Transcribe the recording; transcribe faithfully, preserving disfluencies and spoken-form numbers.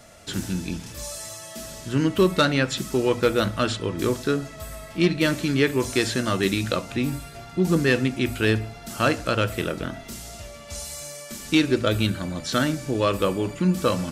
հինգին։ Զունուտով դանիացի փողոքական այս օրիորդը իր կյանքին երկրորդ կեսեն ավելի կապրի ու գմերնի իբրև հայ առաքելական։ Իր գտագին համացայն հուղարկավորություն տաման